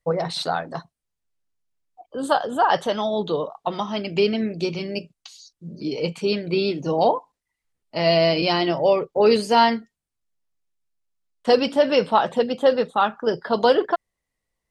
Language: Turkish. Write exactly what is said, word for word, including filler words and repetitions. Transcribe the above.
o yaşlarda. Z- zaten oldu ama hani benim gelinlik eteğim değildi o. Ee, yani o, o yüzden tabii tabii fa- tabii tabii farklı. Kabarık